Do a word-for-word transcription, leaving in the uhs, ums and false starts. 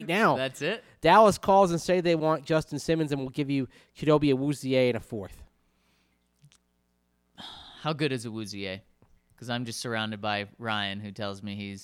now. That's it? Dallas calls and say they want Justin Simmons and will give you Chidobe Awuzie in a fourth. How good is Awuzie? Because I'm just surrounded by Ryan, who tells me he's